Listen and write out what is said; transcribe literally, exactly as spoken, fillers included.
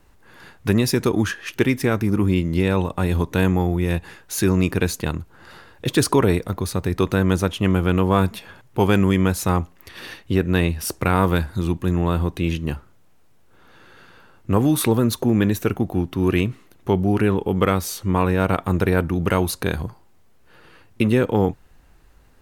Dnes je to už štyridsiaty druhý diel a jeho témou je silný kresťan. Ešte skorej, ako sa tejto téme začneme venovať, povenujme sa jednej správe z uplynulého týždňa. Novú slovenskú ministerku kultúry pobúril obraz maliara Andreja Dúbravského. Ide o